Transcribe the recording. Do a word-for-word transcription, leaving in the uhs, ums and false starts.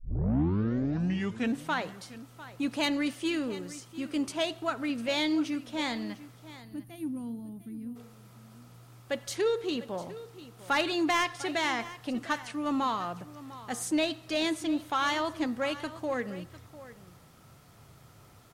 You can fight. You can refuse. You can take what revenge you can. But they roll over you. But two people, fighting back to back, can cut through a mob. A snake dancing file can break a cordon.